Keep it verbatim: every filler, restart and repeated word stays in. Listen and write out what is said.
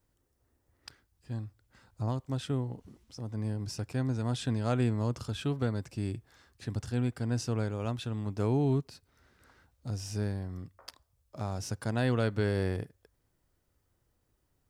כן. אמרת משהו, זאת אומרת, אני מסכם איזה משהו שנראה לי מאוד חשוב באמת, כי כשמתחילים להיכנס אולי לעולם של מודעות, אז uh, הסכנה היא אולי ב...